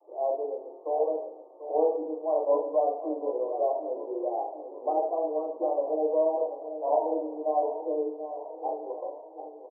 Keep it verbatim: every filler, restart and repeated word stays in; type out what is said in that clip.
either to control it, or if you just want to go through our people, it'll definitely do that. My son works on the Volvo, all over the United States.